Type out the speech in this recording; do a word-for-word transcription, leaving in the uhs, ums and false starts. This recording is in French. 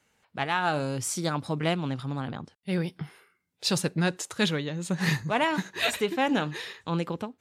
bah là, euh, s'il y a un problème, on est vraiment dans la merde. Eh oui. Sur cette note très joyeuse. Voilà, Stéphane, on est content ?